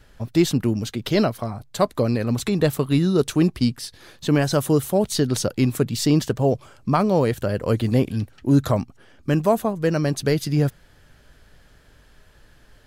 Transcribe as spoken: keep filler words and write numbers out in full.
Og det, som du måske kender fra Top Gun, eller måske endda fra Riget og Twin Peaks, som altså har fået fortsættelser inden for de seneste par år, mange år efter, at originalen udkom. Men hvorfor vender man tilbage til de her